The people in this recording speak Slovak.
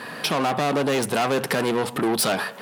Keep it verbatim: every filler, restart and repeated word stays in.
Čo napadne je zdravé tkanivo v pľúcach.